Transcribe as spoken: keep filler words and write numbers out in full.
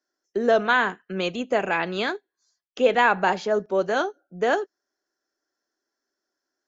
La mar Mediterrània quedà baix el poder de